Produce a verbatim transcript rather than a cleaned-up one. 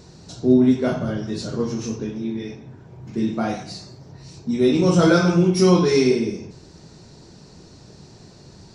públicas para el desarrollo sostenible del país. Y venimos hablando mucho de